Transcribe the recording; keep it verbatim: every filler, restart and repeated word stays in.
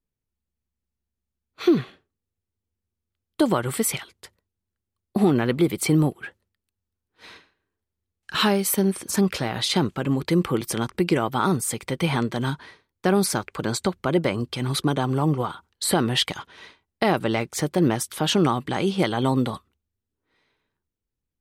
Hm. Då var det officiellt. Hon hade blivit sin mor. Hyacinth Sinclair kämpade mot impulsen att begrava ansiktet i händerna där hon satt på den stoppade bänken hos Madame Langlois, sömmerska, överlägset den mest fashionabla i hela London.